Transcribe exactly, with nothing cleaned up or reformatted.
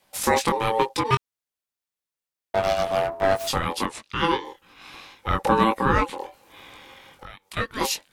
First Amendment demand on both sides of any political and goodness.